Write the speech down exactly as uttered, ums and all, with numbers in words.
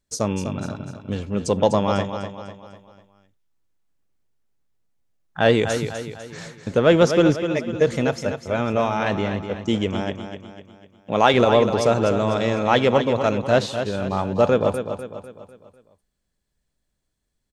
اصلا مش متظبطه معايا. ايوه انت باك بس كل كلك بترخي نفسك، فاهم اللي هو عادي يعني، فبتيجي معاك. والعجله برضه سهله، اللي هو ايه، العجله برضه ما اتعلمتهاش مع مدرب أو